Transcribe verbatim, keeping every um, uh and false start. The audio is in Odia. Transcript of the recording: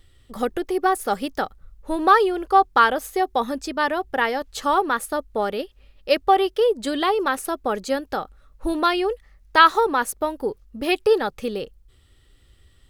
ଘଟୁଥିବା ସହିତ ହୁମାୟୁନଙ୍କ ପାରସ୍ୟ ପହଞ୍ଚିବାର ପ୍ରାୟ ଛଅ ମାସ ପରେ, ଏପରିକି ଜୁଲାଇ ମାସ ପର୍ଯ୍ୟନ୍ତ, ହୁମାୟୁନ ତାହମାସ୍ପଙ୍କୁ ଭେଟି ନଥିଲେ ।